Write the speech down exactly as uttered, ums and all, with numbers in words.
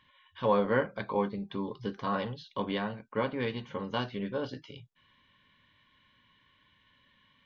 However, according to "The Times", Obiang graduated from that university.